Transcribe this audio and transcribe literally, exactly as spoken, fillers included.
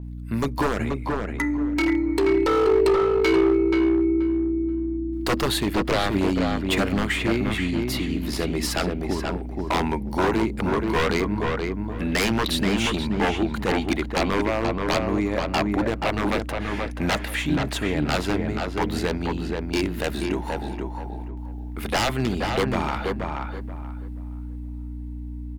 Mgory. Toto si vyprávějí černoši žijící v zemi Sankuru o Mgory Mgorim, nejmocnějším bohu, který kdy panoval, panuje a bude panovat nad vším, co je na zemi, pod zemí i ve vzduchu. V dávných dobách